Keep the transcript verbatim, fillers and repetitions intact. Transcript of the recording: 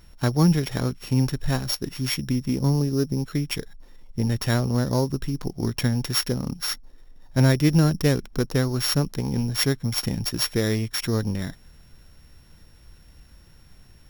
I wondered how it came to pass that he should be the only living creature in a town where all the people were turned to stones, and I did not doubt but there was something in the circumstances very extraordinary.